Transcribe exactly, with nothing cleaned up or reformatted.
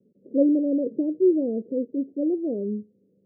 Blaming on it everywhere, so she's full of them.